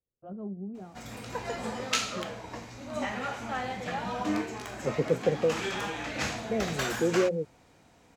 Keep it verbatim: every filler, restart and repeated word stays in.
了个五秒。那你这边